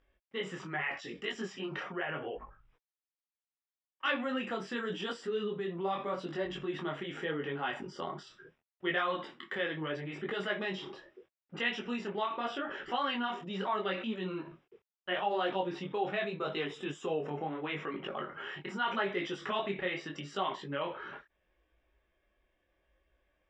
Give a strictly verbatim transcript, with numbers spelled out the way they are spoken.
This is magic. This is incredible. I really consider Just a Little Bit Blockbuster Attention Please my three favorite Enhypen songs. Without categorizing these, because like mentioned, Attention Please and Blockbuster, funnily enough, these aren't like even, they all like obviously both heavy, but they're still so far away from each other. It's not like they just copy pasted these songs, you know?